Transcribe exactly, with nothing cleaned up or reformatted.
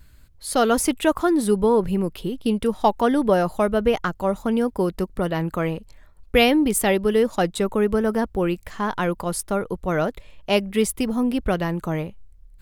চলচ্চিত্ৰখন যুৱ অভিমুখী কিন্তু সকলো বয়সৰ বাবে আকৰ্ষণীয় কৌতুক প্ৰদান কৰে, প্ৰেম বিচাৰিবলৈ সহ্য কৰিব লগা পৰীক্ষা আৰু কষ্টৰ ওপৰত এক দৃষ্টিভংগী প্ৰদান কৰে।